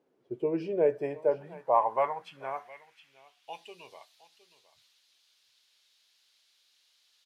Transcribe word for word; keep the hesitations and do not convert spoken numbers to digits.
Cette origine a été établie par Valentina Antonova.